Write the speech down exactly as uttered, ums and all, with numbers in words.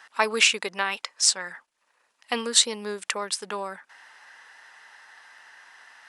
I wish you good night, sir." And Lucien moved towards the door.